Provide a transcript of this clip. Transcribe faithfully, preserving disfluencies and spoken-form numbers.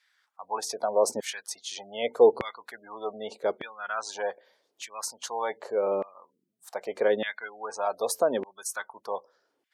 a boli ste tam vlastne všetci. Čiže niekoľko ako keby hudobných kapiel naraz, že či vlastne človek v takej krajine ako je ú es á dostane vôbec takúto